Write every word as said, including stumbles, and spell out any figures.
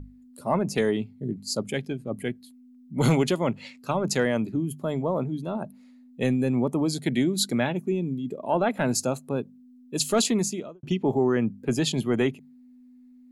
commentary, or subjective, object, whichever one, commentary on who's playing well and who's not. And then what the Wizards could do schematically and all that kind of stuff. But it's frustrating to see other people who are in positions where they